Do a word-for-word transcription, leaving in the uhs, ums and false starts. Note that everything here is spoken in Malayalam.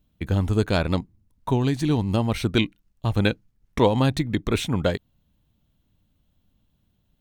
ഏകാന്തത കാരണം കോളേജിലെ ഒന്നാം വർഷത്തിൽ അവന് ട്രോമാറ്റിക് ഡിപ്രഷൻ ഉണ്ടായി.